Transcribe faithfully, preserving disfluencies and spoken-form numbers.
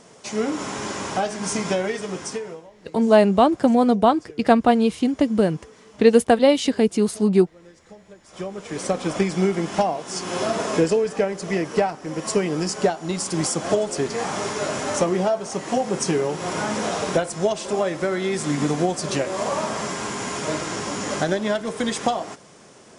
Онлайн-банк Монобанк и компания Fintech Band, предоставляющих ай ти-услуги. And then you have your finished part.